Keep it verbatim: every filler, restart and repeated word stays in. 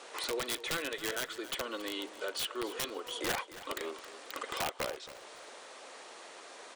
So when you're turning it, you're actually turning the that screw inwards? Yeah. Okay. Clockwise.